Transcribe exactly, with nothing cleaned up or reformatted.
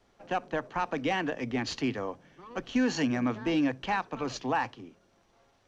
up their propaganda against Tito, accusing him of being a capitalist lackey.